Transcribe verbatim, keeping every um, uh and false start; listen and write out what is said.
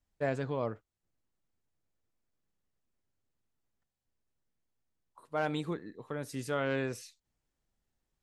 de ese jugador. Para mí, Ju- Julio Enciso es